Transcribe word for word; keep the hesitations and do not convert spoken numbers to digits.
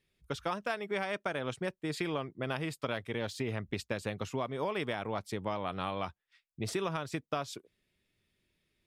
Koska on tämä niinku ihan epäreilu, jos miettii silloin, mennään historiankirjoissa siihen pisteeseen, kun Suomi oli vielä Ruotsin vallan alla, niin silloinhan sitten taas